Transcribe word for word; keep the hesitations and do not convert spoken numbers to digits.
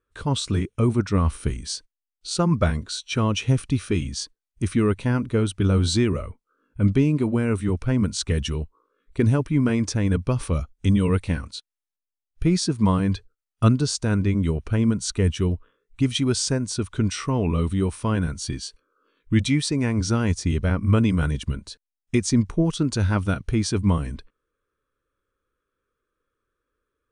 Costly overdraft fees. Some banks charge hefty fees if your account goes below zero, and being aware of your payment schedule can help you maintain a buffer in your account. Peace of mind. Understanding your payment schedule gives you a sense of control over your finances, reducing anxiety about money management. It's important to have that peace of mind.